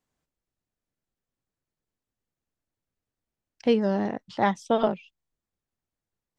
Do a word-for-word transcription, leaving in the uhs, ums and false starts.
أيوة، الإعصار.